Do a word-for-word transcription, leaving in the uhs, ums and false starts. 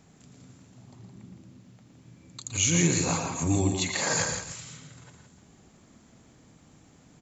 жиза в мультиках.